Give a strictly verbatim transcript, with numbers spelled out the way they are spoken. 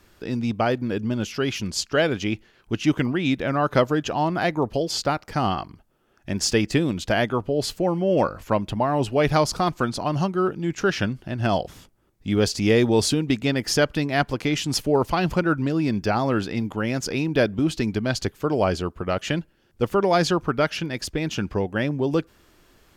in the Biden administration's strategy, which you can read in our coverage on agripulse dot com. And stay tuned to AgriPulse for more from tomorrow's White House conference on hunger, nutrition, and health. U S D A will soon begin accepting applications for five hundred million dollars in grants aimed at boosting domestic fertilizer production. The Fertilizer Production Expansion Program will look